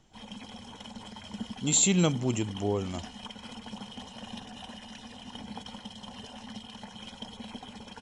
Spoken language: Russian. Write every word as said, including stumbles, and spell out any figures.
Не сильно будет больно.